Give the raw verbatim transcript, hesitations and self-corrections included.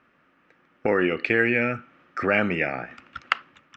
Oriocarya grammii.